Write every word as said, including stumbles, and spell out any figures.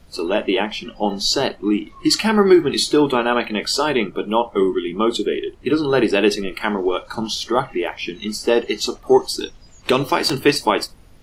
to let the action on set lead. His camera movement is still dynamic and exciting, but not overly motivated. He doesn't let his editing and camera work construct the action, instead it supports it. Gunfights and fistfights